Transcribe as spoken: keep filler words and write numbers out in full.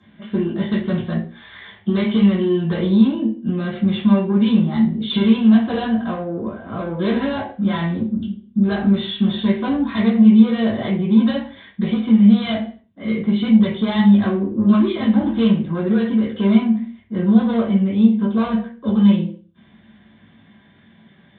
في ال- آخر كام سنة. لكن الباقيين ما في- مش موجودين، يعني شيرين مثلا او او غيرها يعني. لا، مش مش شايفه لهم حاجات جديده جديده بحيث ان هي تشدك يعني. او ومفيش ألبوم كامل. هو دلوقتي بقت كمان الموضة ان ايه، تطلع لك اغنية.